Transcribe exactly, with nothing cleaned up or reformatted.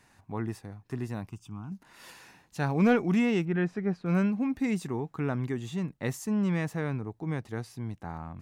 멀리서요. 들리진 않겠지만. 자, 오늘 우리의 얘기를 쓰겠소는 홈페이지로 글 남겨주신 S님의 사연으로 꾸며드렸습니다.